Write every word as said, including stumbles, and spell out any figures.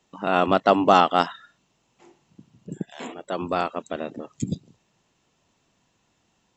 uh, matambaka. Matambaka pala to.